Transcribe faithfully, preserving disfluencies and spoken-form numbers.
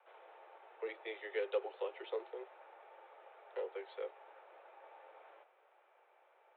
What do you think, you're gonna double clutch or something? I don't think so.